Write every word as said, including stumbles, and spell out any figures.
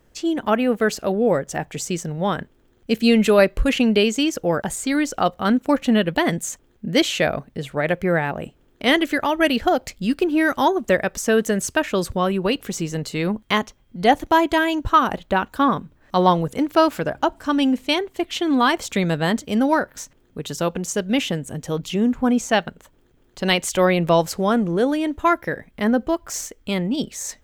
fifteen Audioverse awards after season one. If you enjoy Pushing Daisies or a series of unfortunate events, this show is right up your alley. And if you're already hooked, you can hear all of their episodes and specials while you wait for season two at death by dying pod dot com, along with info for their upcoming fanfiction livestream event in the works, which is open to submissions until June twenty-seventh. Tonight's story involves one Lillian Parker and the book's Annice,